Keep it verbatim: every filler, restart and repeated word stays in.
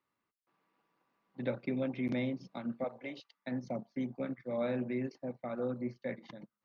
The document remains unpublished, and subsequent royal wills have followed this tradition.